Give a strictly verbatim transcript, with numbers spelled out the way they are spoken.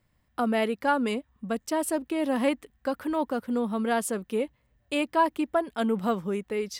अमेरिकामे बच्चासभकेँ रहैत कखनो कखनो हमरासभकेँ एकाकीपन अनुभव होइत अछि।